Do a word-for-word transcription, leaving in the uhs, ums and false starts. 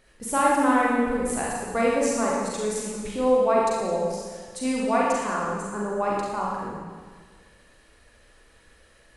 Besides marrying the princess, the bravest knight was to receive a pure white horse, two white hounds, and a white falcon.